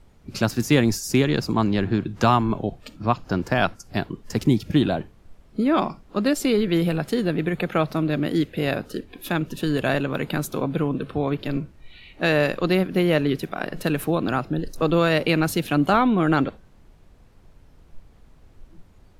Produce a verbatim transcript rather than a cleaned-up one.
klassificeringsserie som anger hur damm- och vattentät en teknikpryl är. Ja, och det ser ju vi hela tiden. Vi brukar prata om det med I P typ femtiofyra eller vad det kan stå beroende på vilken... Eh, och det, det gäller ju typ telefoner och allt möjligt. Och då är ena siffran damm och den andra...